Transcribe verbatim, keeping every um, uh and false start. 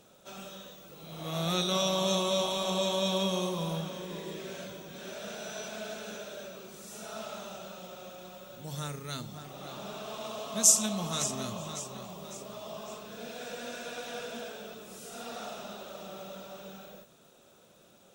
محرم مثل محرم